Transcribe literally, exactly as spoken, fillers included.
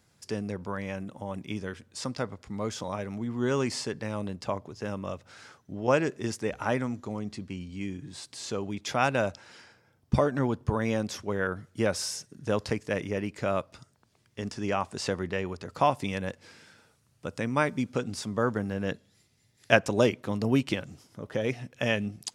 extend their brand on either some type of promotional item, we really sit down and talk with them of what is the item going to be used. So we try to partner with brands where, yes, they'll take that Yeti cup into the office every day with their coffee in it, but they might be putting some bourbon in it at the lake on the weekend, okay? And